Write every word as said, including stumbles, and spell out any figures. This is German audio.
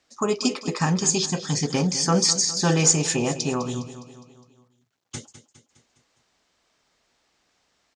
Politik bekannte sich der Präsident sonst zur Laissez-faire-Theorie.